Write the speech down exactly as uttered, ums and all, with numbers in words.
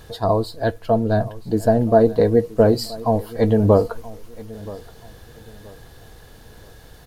House at Drumland, designed by David Bryce of Edinburgh.